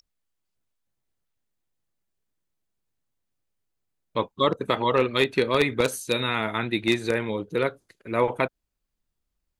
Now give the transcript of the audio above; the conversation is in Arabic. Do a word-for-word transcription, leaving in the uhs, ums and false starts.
فكرت في حوار الاي تي اي، بس انا عندي جيش زي ما قلت لك. لو خدت